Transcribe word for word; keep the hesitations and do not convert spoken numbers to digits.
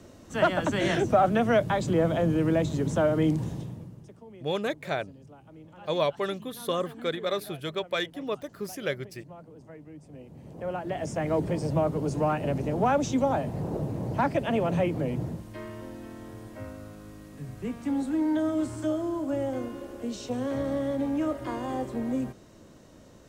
So yeah, so yes. But I've never actually ever ended a relationship, so I mean. Mona Khan ଆଉ ଆପଣଙ୍କୁ serve କରିବାର ସୁଯୋଗ ପାଇକି ମତେ ଖୁସି ଲାଗୁଛି. They were like letters saying, "Oh, Princess Margaret was right and everything." Why was she right? How can anyone hate me? The victims we know so well, they shine in your eyes when they